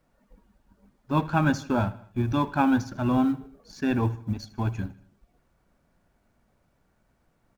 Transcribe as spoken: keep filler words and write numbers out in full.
Thou comest where? If thou comest alone, said of misfortune.